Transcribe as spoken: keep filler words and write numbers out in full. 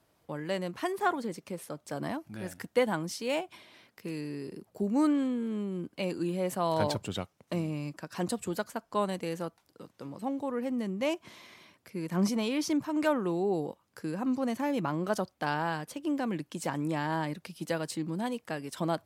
원래는 판사로 재직했었잖아요. 네. 그래서 그때 당시에 그 고문에 의해서 간첩 조작, 네, 그러니까 간첩 조작 사건에 대해서 어떤 뭐 선고를 했는데 그 당신의 일 심 판결로 그 한 분의 삶이 망가졌다, 책임감을 느끼지 않냐 이렇게 기자가 질문하니까 전화